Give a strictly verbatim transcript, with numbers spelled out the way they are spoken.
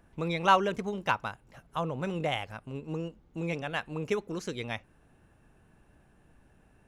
มึงยังเล่าเรื่องที่พุ่งกลับอ่ะเอาหนมให้มึงแดกอ่ะมึงมึงมึงอย่างนั้นอ่ะมึงคิดว่ากูรู้สึกยังไง